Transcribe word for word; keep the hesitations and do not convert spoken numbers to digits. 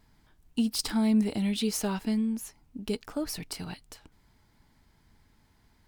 Each time the energy softens, get closer to it.